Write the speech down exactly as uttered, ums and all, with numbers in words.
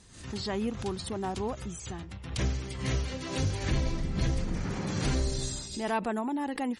Jair Bolsonaro izany. Miarabanao manaraka ny